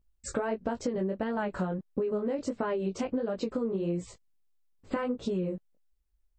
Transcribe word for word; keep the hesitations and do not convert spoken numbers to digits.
subscribe button and the bell icon. We will notify you technological news. Thank you.